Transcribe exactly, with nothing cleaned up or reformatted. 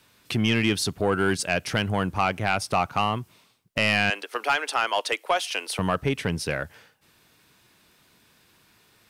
community of supporters at trent horn podcast dot com. And from time to time, I'll take questions from our patrons there.